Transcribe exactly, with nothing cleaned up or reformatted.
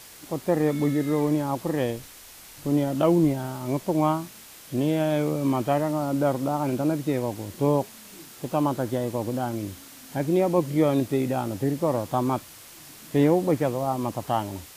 kotere bojiro ni akure punya daunnya ngetunga ni matara darda kan tanah bice koko tok kita mata kiai koko dangin lakini abak jual ni tidak na tirikoro tamat Peo baca doa mata tangan.